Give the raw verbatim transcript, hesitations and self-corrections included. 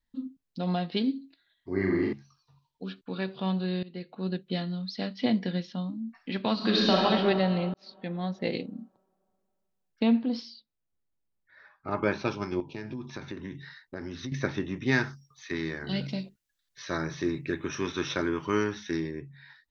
dans ma ville Oui, oui. où je pourrais prendre euh, des cours de piano. C'est assez intéressant. Je pense que savoir jouer d'un instrument, c'est c'est un plus. Ah ben ça, j'en ai aucun doute. Ça fait du, la musique, ça fait du bien. C'est euh, Ouais, exact. ça, c'est quelque chose de chaleureux. C'est